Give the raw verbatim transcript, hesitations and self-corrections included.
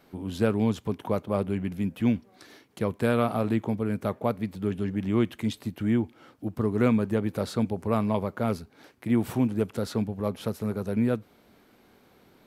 o zero onze ponto quatro barra dois mil e vinte e um, que altera a Lei Complementar quatrocentos e vinte e dois de dois mil e oito, que instituiu o Programa de Habitação Popular Nova Casa, cria o Fundo de Habitação Popular do Estado de Santa Catarina.